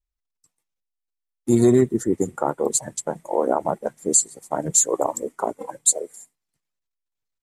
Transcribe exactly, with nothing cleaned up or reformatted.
Easily defeating Kato's henchman, Oyama then faces a final showdown with Kato himself.